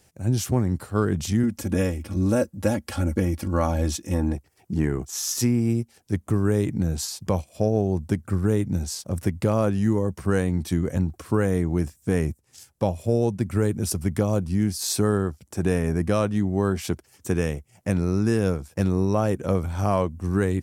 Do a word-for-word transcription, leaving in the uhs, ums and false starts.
And I just want to encourage you today to let that kind of faith rise in you. See the greatness, behold the greatness of the God you are praying to, and pray with faith. Behold the greatness of the God you serve today, the God you worship today, and live in light of how great